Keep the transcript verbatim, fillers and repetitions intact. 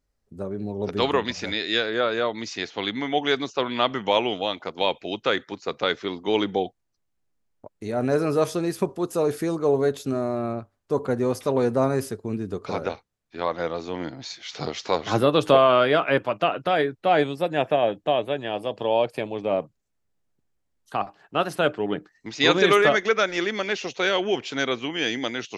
da bi moglo biti... Dobro, mislim, ja, ja, ja mislim, jesmo li mi mogli jednostavno nabiti balun vanka dva puta i pucati taj field goal i bok? Ja ne znam zašto nismo pucali field goal već na to kad je ostalo jedanaest sekundi do kraja. Pa da, ja ne razumijem, mislim, šta, šta, šta. A zato što, ja, e pa taj, taj, taj zadnja, ta, ta zadnja zapravo akcija možda... Ha, znate šta je problem? Mislim, ja cijelo vrijeme šta... gledam, je li ima nešto što ja uopće ne razumijem, ima nešto